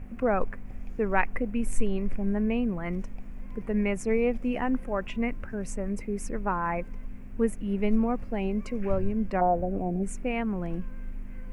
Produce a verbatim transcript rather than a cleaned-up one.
broke, the wreck could be seen from the mainland, but the misery of the unfortunate persons who survived was even more plain to William Darling and his family.